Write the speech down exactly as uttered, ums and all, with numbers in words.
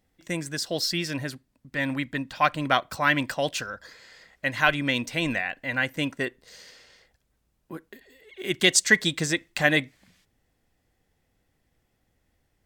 things this whole season has been, we've been talking about climbing culture and how do you maintain that? And I think that it gets tricky because it kind of